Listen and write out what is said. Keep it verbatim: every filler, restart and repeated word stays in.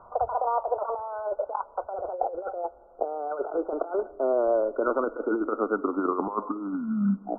Central, eh, que no son especialistas en centros hidromontes.